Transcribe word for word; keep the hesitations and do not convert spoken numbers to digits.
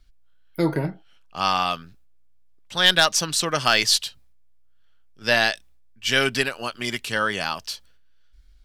Okay. Um, planned out some sort of heist that Joe didn't want me to carry out.